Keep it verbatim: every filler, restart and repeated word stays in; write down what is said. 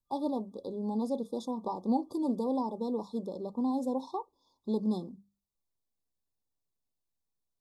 اغلب المناظر اللي فيها شبه بعض. ممكن الدولة العربية الوحيدة اللي اكون عايزة اروحها لبنان.